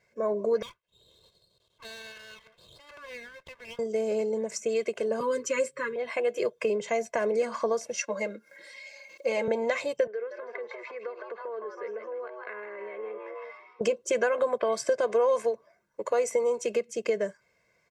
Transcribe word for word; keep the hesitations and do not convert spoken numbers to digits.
موجودة ل- لنفسيتك، اللي هو انت عايزة تعملي الحاجة دي اوكي، مش عايزة تعمليها خلاص مش مهم. آه، من ناحية الدراسة ما كانش فيه ضغط خالص، اللي هو آه، يعني جبتي درجة متوسطة برافو، كويس ان انت جبتي كده.